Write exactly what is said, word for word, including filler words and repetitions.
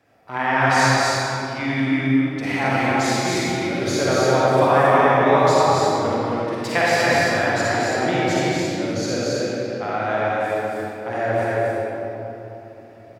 I asked you to have me excuse me to set up five boxes to test this mask for me. And says, I, I have.